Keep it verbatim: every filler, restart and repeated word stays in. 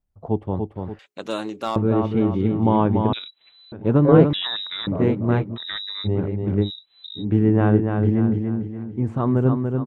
Koton. Koton. Ya da hani daha böyle şey değil, mavi. mavi. Ya da Nike. Direkt Nike. Bilin, bilinen, bilin, bilin, insanların